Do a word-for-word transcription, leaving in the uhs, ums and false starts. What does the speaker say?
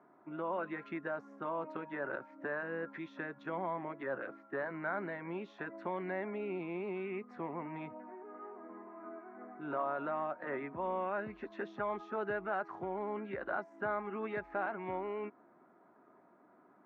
لاد یکی دستاتو گرفته، پیش جامو گرفته، نه نمیشه تو نمیتونی. لالا ای وای که چشام شده بدخون، یه دستم روی فرمون.